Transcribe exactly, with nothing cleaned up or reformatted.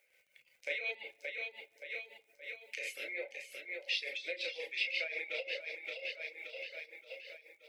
היום, היום, היום, היום, עשרים יום, עשרים יום, שני שבועות ושישה ימים,